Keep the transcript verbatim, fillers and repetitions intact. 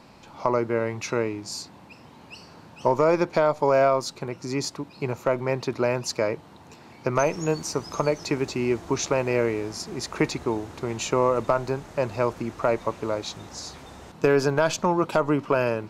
hollow-bearing trees. Although the powerful owls can exist in a fragmented landscape, the maintenance of connectivity of bushland areas is critical to ensure abundant and healthy prey populations. There is a national recovery plan